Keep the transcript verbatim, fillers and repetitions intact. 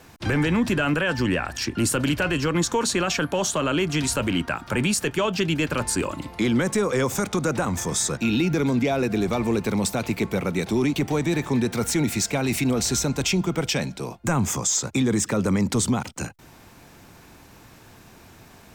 Benvenuti da Andrea Giuliacci. L'instabilità dei giorni scorsi lascia il posto alla legge di stabilità, previste piogge di detrazioni. Il meteo è offerto da Danfoss, il leader mondiale delle valvole termostatiche per radiatori che puoi avere con detrazioni fiscali fino al sessantacinque per cento. Danfoss, il riscaldamento smart.